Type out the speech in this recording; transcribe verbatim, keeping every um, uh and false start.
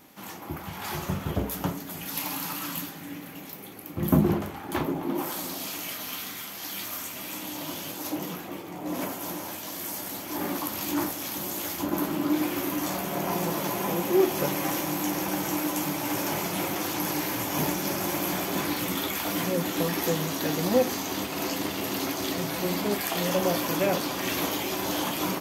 Аромат, да.